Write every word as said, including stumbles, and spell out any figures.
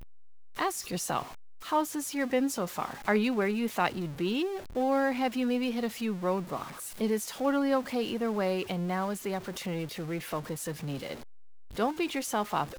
Ask yourself, how's this year been so far? Are you where you thought you'd be, or have you maybe hit a few roadblocks? It is totally okay either way, and now is the opportunity to refocus if needed. Don't beat yourself up